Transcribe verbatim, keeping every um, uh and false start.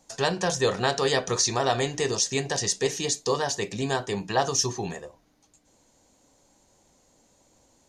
plantas de ornato hay aproximadamente doscientas especies, todas de clima templado subhúmedo.